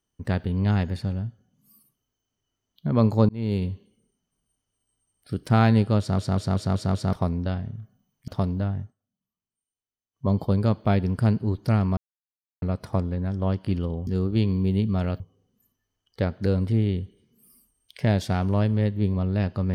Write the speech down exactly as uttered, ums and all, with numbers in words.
กลายเป็นง่ายไปซะแล้วบางคนนี่สุดท้ายนี่ก็สาวสาวสาวสาวสาวสาวทอนได้ทอนได้บางคนก็ไปถึงขั้นอุลตร้ามาราธอนเลยนะร้อยกิโลหรือวิ่งมินิมาราธอนจากเดิมที่แค่สามร้อยเมตรวิ่งวันแรกก็ไม่